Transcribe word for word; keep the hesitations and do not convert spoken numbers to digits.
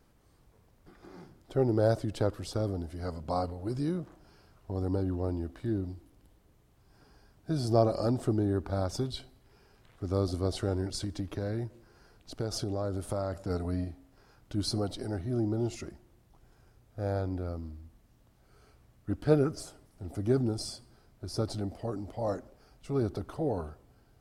Turn to Matthew chapter seven if you have a Bible with you, or there may be one in your pew. This is not an unfamiliar passage for those of us around here at C T K, especially in light of the fact that we do so much inner healing ministry. And um, repentance and forgiveness is such an important part. It's really at the core